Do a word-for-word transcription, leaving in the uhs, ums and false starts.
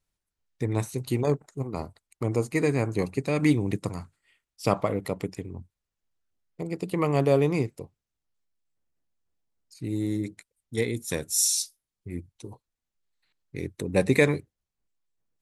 Timnas Cina menang. Mentas kita hancur. Kita bingung di tengah. Siapa El Capitano? Kan kita cuma ngadalin itu. Si Yaitsets. Itu. Itu. Berarti kan